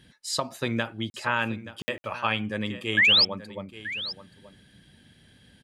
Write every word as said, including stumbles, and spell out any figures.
something that we can get behind and engage on a one-to-one.